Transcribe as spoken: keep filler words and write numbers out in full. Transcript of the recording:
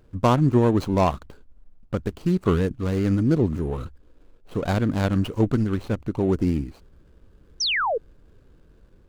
The bottom drawer was locked, but the key for it lay in the middle drawer, so Adam Adams opened the receptacle with ease.